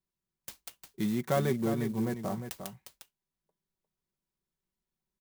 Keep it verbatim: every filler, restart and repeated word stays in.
Ìyíkálẹ̀gbẹ́ onígun mẹ́ta.